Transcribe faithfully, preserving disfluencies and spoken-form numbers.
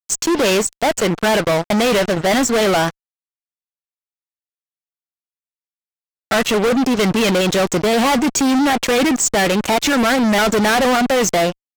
Two days, that's incredible. A native of Venezuela. Archer wouldn't even be an angel today had the team not traded starting catcher Martin Maldonado on Thursday.